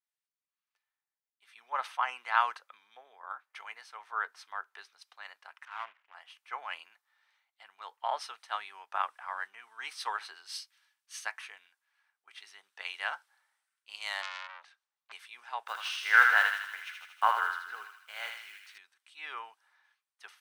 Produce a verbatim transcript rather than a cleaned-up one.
If you want to find out more, join us over at smart business planet dot com slash join, and we'll also tell you about our new resources section, which is in beta. And if you help us share that information with others, we'll add you to the queue to